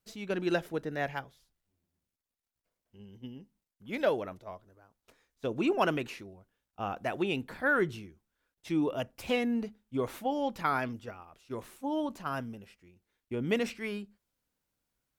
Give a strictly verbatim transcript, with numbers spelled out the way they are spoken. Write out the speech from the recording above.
are you going to be left with in that house? Mm-hmm. You know what I'm talking about. So we want to make sure uh, that we encourage you to attend your full-time jobs, your full-time ministry, your ministry